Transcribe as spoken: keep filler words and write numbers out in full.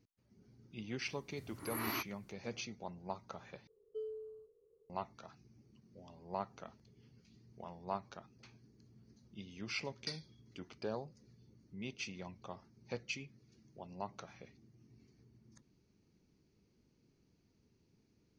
Iuxloque ductelmichionque hechi wanlaka he. Laka. Wanlaka. Wanlaka. Iuxloque ductel michionka hechi wanlaka he.